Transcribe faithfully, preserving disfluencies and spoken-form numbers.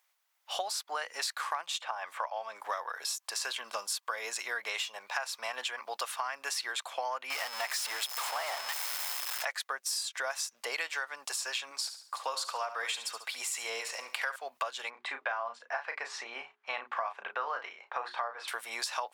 Whole split is crunch time for almond growers. Decisions on sprays, irrigation, and pest management will define this year's quality and next year's plan. Experts stress data-driven decisions, close collaborations with P C As, and careful budgeting to balance efficacy and profitability. Post-harvest reviews help